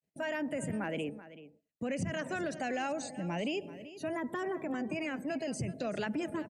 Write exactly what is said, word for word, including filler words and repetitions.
Farantes en Madrid. Por esa razón, los tablaos de Madrid son la tabla que mantiene a flote el sector, la pieza